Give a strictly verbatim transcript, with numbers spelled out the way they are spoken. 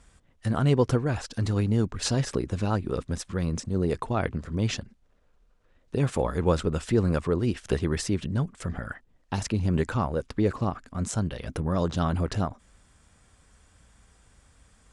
and unable to rest until he knew precisely the value of Miss Vrain's newly acquired information. Therefore, it was with a feeling of relief that he received a note from her, asking him to call at three o'clock on Sunday at the Royal John Hotel.